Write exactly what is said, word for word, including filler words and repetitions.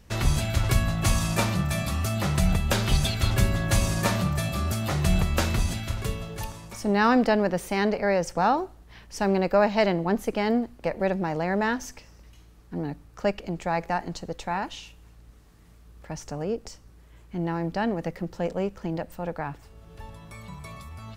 So now I'm done with the sand area as well. So I'm going to go ahead and once again get rid of my layer mask. I'm going to click and drag that into the trash. Press delete. And now I'm done with a completely cleaned up photograph.